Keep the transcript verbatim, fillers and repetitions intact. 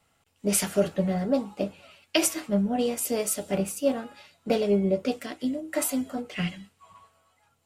Desafortunadamente, estas memorias se desaparecieron de la biblioteca y nunca se encontraron.